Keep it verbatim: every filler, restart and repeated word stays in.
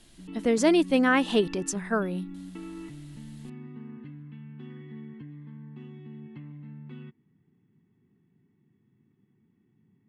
If there's anything I hate, it's a hurry.